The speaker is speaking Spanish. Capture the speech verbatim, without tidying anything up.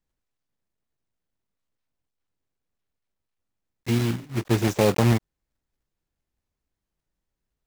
Y, y pues estaba también